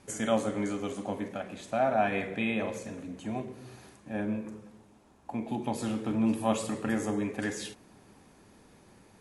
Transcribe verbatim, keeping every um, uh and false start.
Agradecer aos organizadores do convite para aqui estar, à A E P, ao C N vinte e um. Um, concluo que não seja para nenhum de vós surpresa o interesse